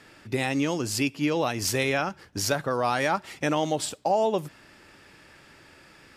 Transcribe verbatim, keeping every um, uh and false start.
Daniel, Ezekiel, Isaiah, Zechariah, and almost all of